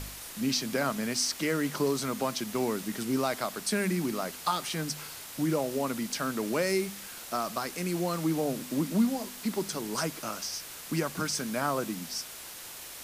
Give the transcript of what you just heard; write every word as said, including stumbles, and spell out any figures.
niching down, man. It's scary closing a bunch of doors because we like opportunity, we like options. We don't want to be turned away uh, by anyone. We, won't, we, we want people to like us. We are personalities.